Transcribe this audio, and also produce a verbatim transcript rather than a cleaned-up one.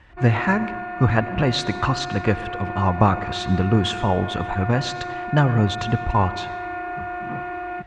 The hag, who had placed the costly gift of our Bacchus in the loose folds of her vest, now rose to depart.